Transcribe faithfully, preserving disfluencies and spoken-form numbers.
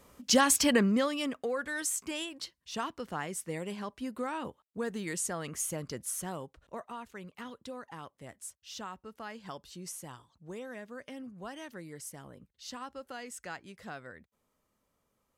Just hit a million orders stage? Shopify's there to help you grow. Whether you're selling scented soap or offering outdoor outfits, Shopify helps you sell. Wherever and whatever you're selling, Shopify's got you covered.